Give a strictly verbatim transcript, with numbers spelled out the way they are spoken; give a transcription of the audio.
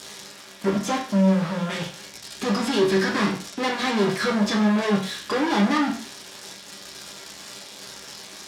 vững chắc như hôm nay. Thưa quý vị và các bạn, năm hai nghìn không trăm hai mươi cũng là năm